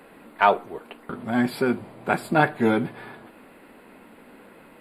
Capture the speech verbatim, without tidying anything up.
outward. And I said, that's not good.